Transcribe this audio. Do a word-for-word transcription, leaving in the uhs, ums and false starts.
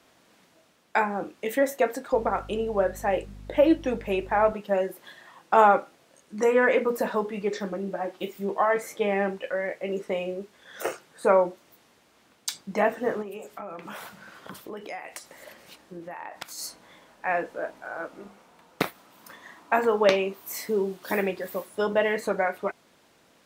um, if you're skeptical about any website, pay through PayPal, because uh, they are able to help you get your money back if you are scammed or anything. So definitely um, look at that as a, um, as a way to kind of make yourself feel better. So that's what